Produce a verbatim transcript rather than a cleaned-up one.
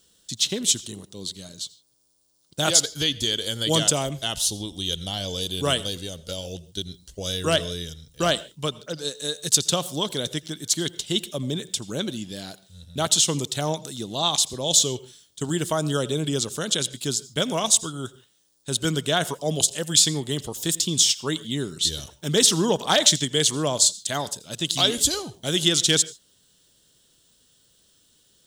the championship game with those guys. That's yeah, they did, and they one got time. absolutely annihilated. Right. And Le'Veon Bell didn't play right. really. And, and right, but it's a tough look, and I think that it's going to take a minute to remedy that, mm-hmm. not just from the talent that you lost, but also to redefine your identity as a franchise, because Ben Roethlisberger has been the guy for almost every single game for fifteen straight years. Yeah. And Mason Rudolph, I actually think Mason Rudolph's talented. I think he, I do too. I think he has a chance.